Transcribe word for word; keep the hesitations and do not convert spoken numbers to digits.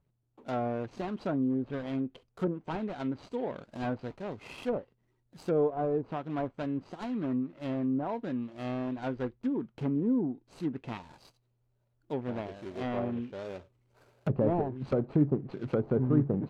uh, Samsung user and couldn't find it on the store. And I was like, oh, shit. So I was talking to my friend Simon in Melbourne, and I was like, dude, can you see the cast over there? And, okay, yeah. so, so two things, so, so three things.